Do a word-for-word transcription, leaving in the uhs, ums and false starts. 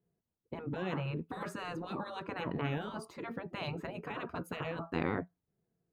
embodied versus what we're looking at now is two different things. And he kind of puts that out there.